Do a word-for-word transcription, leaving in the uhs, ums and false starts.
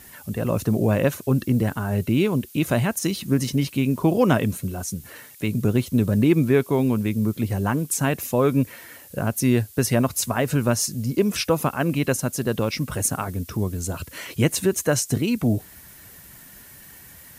Und der läuft im O R F und in der A R D. Und Eva Herzig will sich nicht gegen Corona impfen lassen. Wegen Berichten über Nebenwirkungen und wegen möglicher Langzeitfolgen. Da hat sie bisher noch Zweifel, was die Impfstoffe angeht. Das hat sie der Deutschen Presseagentur gesagt. Jetzt wird das Drehbuch